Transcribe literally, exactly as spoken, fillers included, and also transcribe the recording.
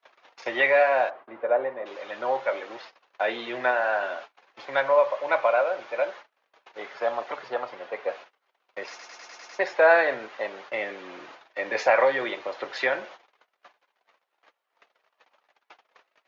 se llega literal en el, en el nuevo cablebús. Hay una, pues una nueva una parada literal eh, que se llama, creo que se llama Cineteca. Es, está en, en, en, en desarrollo y en construcción.